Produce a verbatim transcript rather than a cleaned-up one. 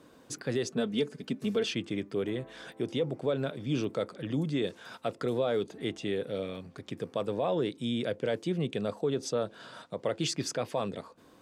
Хозяйственные объекты, какие-то небольшие территории. И вот я буквально вижу, как люди открывают эти э, какие-то подвалы, и оперативники находятся практически в скафандрах.